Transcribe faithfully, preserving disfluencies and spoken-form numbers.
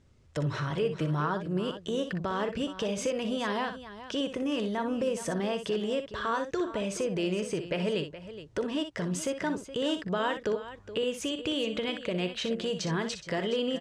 तुम्हारे दिमाग में एक बार भी कैसे नहीं आया कि इतने लंबे समय के लिए फालतू पैसे देने से पहले तुम्हें कम से कम एक बार तो ए सी टी इंटरनेट कनेक्शन की जांच कर लेनी